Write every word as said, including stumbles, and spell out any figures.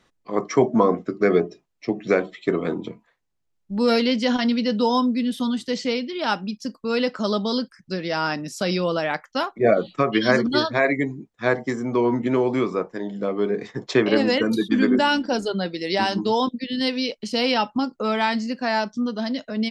Aa, çok mantıklı, evet. Çok güzel fikir bence. Böylece hani bir de doğum günü sonuçta şeydir ya, bir tık böyle kalabalıktır yani sayı olarak da. Ya tabii, En herkes azından her gün herkesin doğum günü oluyor zaten, illa böyle evet, çevremizden de biliriz. sürümden kazanabilir. Hı Yani hı. doğum gününe bir şey yapmak öğrencilik hayatında da hani önemli